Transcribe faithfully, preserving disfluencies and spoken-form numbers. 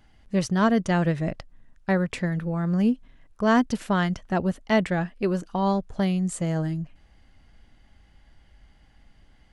"There's not a doubt of it," I returned warmly, glad to find that with Edra it was all plain sailing.